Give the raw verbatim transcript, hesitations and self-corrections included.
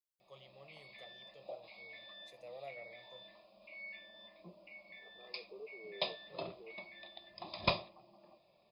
con limón y eucalipto para que se te abra la garganta. Ajá, me acuerdo que